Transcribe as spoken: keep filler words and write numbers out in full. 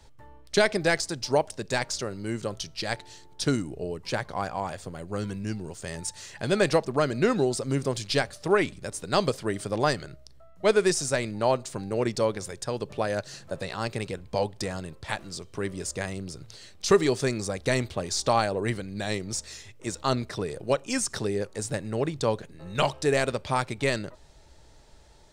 Jak and Daxter dropped the Daxter and moved on to Jak two, or Jak two for my Roman numeral fans. And then they dropped the Roman numerals and moved on to Jak three. That's the number three for the layman. Whether this is a nod from Naughty Dog as they tell the player that they aren't going to get bogged down in patterns of previous games and trivial things like gameplay, style, or even names is unclear. What is clear is that Naughty Dog knocked it out of the park again